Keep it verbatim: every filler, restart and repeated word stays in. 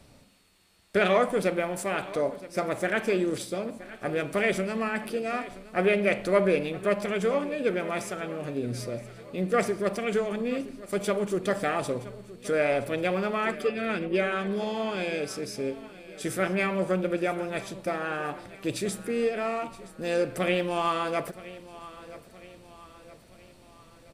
Però cosa abbiamo fatto? Siamo atterrati a Houston, abbiamo preso una macchina, abbiamo detto va bene, in quattro giorni dobbiamo essere a New Orleans. In questi quattro giorni facciamo tutto a caso, cioè prendiamo una macchina, andiamo e sì, sì, ci fermiamo quando vediamo una città che ci ispira, nel primo, la